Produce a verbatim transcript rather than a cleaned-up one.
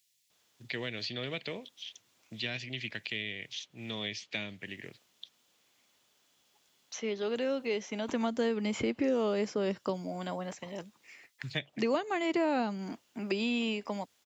Porque bueno, si no me mató, ya significa que no es tan peligroso. Sí, yo creo que si no te mata de principio, eso es como una buena señal. De igual manera, vi como